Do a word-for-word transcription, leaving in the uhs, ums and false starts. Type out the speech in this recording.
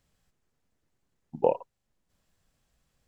Buah.